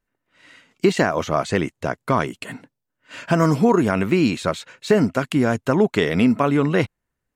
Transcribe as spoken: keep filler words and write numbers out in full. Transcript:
Isä osaa selittää kaiken. Hän on hurjan viisas sen takia, että lukee niin paljon lehtiä.